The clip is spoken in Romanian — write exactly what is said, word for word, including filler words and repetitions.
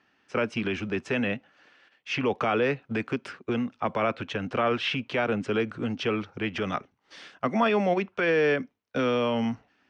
administrațiile județene și locale decât în aparatul central și chiar, înțeleg, în cel regional. Acum eu mă uit pe uh,